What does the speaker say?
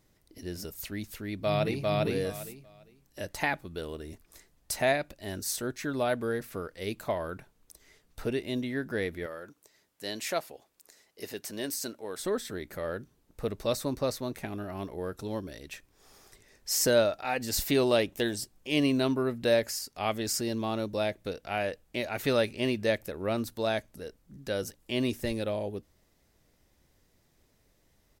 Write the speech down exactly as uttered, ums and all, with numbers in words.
It is a three three body, body with body. a tap ability. Tap and search your library for a card, put it into your graveyard, then shuffle. If it's an instant or sorcery card, put a plus one plus one counter on Auric Lore Mage. So I just feel like there's any number of decks, obviously in mono black, but I I feel like any deck that runs black that does anything at all with